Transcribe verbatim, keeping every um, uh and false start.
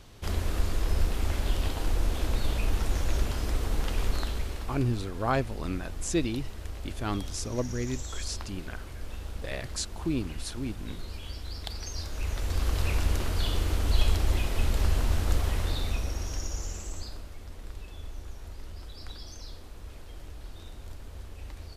On his arrival in that city, he found the celebrated Christina, the ex-queen of Sweden.